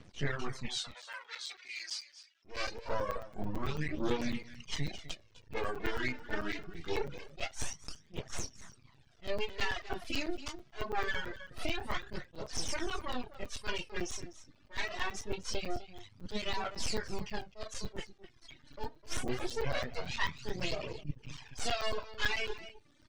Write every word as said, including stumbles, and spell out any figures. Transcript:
share with you some of our recipes that are really, really cheap, but are very, very good. Yes, yes. And we've got a few of our favorite cookbooks. Some of them, it's funny, because Brad asked me to get out certain cookbooks. Oops, there's a bit of a hack away. So I